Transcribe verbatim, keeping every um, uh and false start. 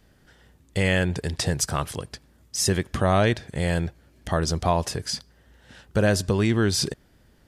and intense conflict, civic pride, and partisan politics. But as believers